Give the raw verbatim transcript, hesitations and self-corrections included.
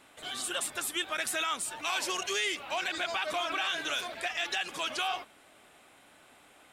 Je suis la société civile par excellence. Aujourd'hui, on ne peut pas comprendre que Eden Kodjo